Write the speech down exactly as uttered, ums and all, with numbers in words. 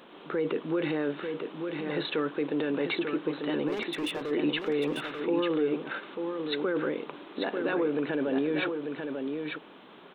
braid that would have, braid that would have historically been done by two people standing next to each other, each braiding a four-loop square braid. That, that would have been kind of unusual. That would have been kind of unusual.